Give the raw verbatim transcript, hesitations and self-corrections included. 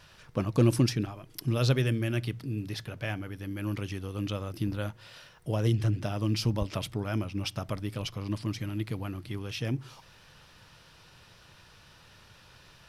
bueno, que no funcionava. Nosaltres, evidentment, aquí discrepem. Evidentment, un regidor doncs, ha de tindre o ha d'intentar doncs, solventar els problemes. No està per dir que les coses no funcionen i que bueno, aquí ho deixem.